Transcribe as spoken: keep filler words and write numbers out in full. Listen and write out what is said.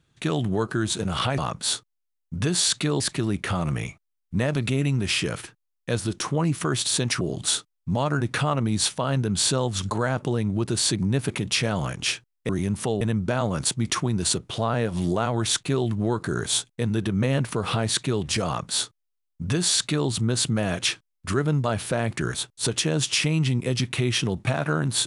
skilled workers in high jobs. This skill skill economy, navigating the shift as the twenty-first century holds, modern economies find themselves grappling with a significant challenge, an imbalance between the supply of lower-skilled workers and the demand for high-skilled jobs. This skills mismatch, driven by factors such as changing educational patterns